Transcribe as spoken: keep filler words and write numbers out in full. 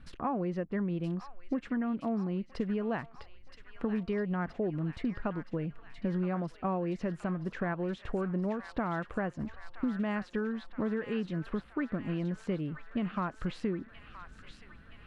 always at their meetings, which were known only to the elect, for we dared not hold them too publicly, as we almost always had some of the travelers toward the North Star present, whose masters or their agents were frequently in the city, in hot pursuit.